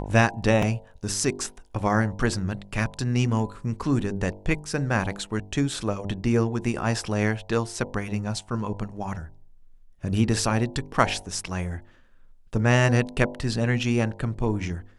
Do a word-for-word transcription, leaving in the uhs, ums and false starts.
That day, the sixth of our imprisonment, Captain Nemo concluded that Pix and Maddox were too slow to deal with the ice layer still separating us from open water, and he decided to crush this layer. The man had kept his energy and composure,